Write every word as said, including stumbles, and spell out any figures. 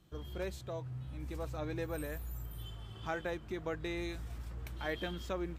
Fresh stock इनके पास available है। हर type के बर्थडे आइटम्स सब इन